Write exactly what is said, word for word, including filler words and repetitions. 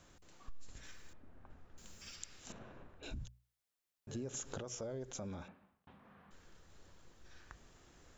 Молодец, красавица она.